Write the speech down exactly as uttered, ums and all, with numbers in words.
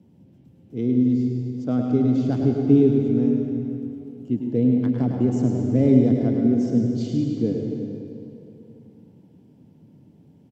Eles são aqueles charreteiros, né? Que tem a cabeça velha, a cabeça antiga.